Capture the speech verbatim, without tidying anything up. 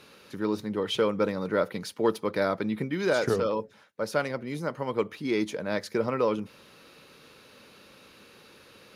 if you're listening to our show and betting on the DraftKings Sportsbook app. And you can do that so by signing up and using that promo code P H N X, get one hundred dollars in